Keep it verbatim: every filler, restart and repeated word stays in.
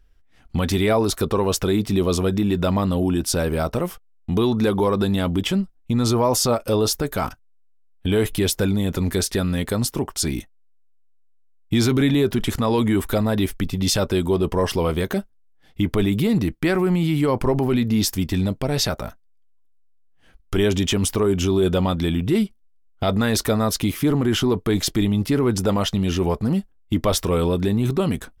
Материал, из которого строители возводили дома на улице Авиаторов, был для города необычен и назывался эл эс тэ ка – легкие стальные тонкостенные конструкции. Изобрели эту технологию в Канаде в пятидесятые годы прошлого века, и, по легенде, первыми ее опробовали действительно поросята. Прежде чем строить жилые дома для людей, одна из канадских фирм решила поэкспериментировать с домашними животными и построила для них домик.